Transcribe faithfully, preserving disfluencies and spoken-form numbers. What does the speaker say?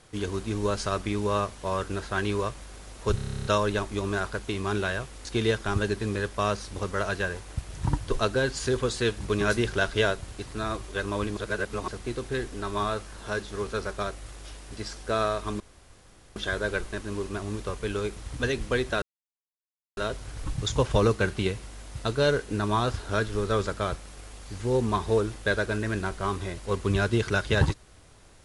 यहूदी हुआ, साबी हुआ और नसरानी हुआ, खुदा और यौम आखिरत पे ईमान लाया, इसके लिए क़यामत के दिन मेरे पास बहुत बड़ा अजर है। तो अगर सिर्फ़ और सिर्फ बुनियादी अखलाकियात इतना गैर मामूली मकसद हो सकती तो फिर नमाज, हज, रोज़ा, ज़कात जिसका हम मुशाहिदा करते हैं अपने मुल्क में अमूमी तौर पे लोग मतलब एक बड़ी तादाद उसको फॉलो करती है। अगर नमाज, हज, रोज़ा और ज़कात वो माहौल पैदा करने में नाकाम है और बुनियादी अखलाकियात